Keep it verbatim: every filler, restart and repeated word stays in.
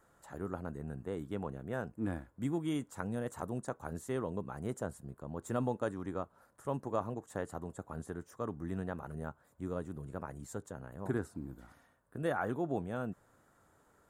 자료를 하나 냈는데 이게 뭐냐면 네. 미국이 작년에 자동차 관세를 언급 많이 했지 않습니까? 뭐 지난번까지 우리가 트럼프가 한국차에 자동차 관세를 추가로 물리느냐 마느냐 이거 가지고 논의가 많이 있었잖아요. 그렇습니다. 근데 알고 보면